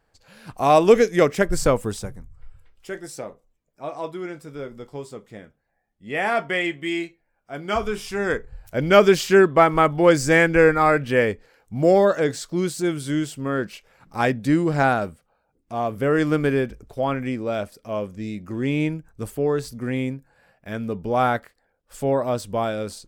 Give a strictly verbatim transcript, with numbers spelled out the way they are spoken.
Uh, look at yo. Check this out for a second. Check this out. I'll, I'll do it into the the close up cam. Yeah, baby. Another shirt. Another shirt by my boy Xander and R J. More exclusive Zeus merch. I do have a very limited quantity left of the green, the forest green, and the black For Us By Us